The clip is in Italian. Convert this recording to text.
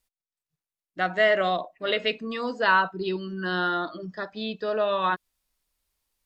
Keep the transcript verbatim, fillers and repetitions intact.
Davvero, con le fake news apri un, un capitolo.